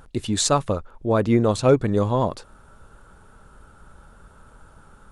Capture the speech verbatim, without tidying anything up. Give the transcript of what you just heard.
If you suffer, why do you not open your heart?